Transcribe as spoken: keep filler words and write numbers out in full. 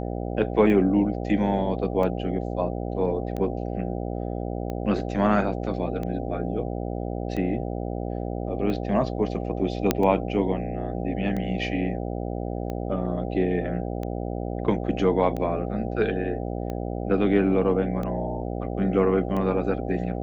E poi ho l'ultimo tatuaggio che ho fatto tipo mh, una settimana esatta fa, se non mi sbaglio. Sì, la propria settimana scorsa ho fatto questo tatuaggio con dei miei amici eh, che, con cui gioco a Valorant e dato che loro vengono, alcuni di loro vengono dalla Sardegna,